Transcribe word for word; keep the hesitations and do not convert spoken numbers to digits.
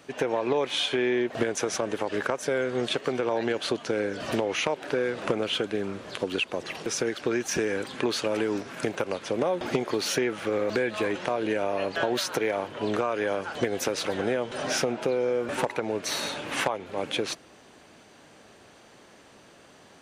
Câte valori și, bineînțeles, ani de fabricație, începând de la o mie opt sute nouăzeci și șapte până și din optzeci și patru. Este o expoziție plus raliu internațional, inclusiv Belgia, Italia, Austria, Ungaria, bineînțeles România. Sunt foarte mulți fani acest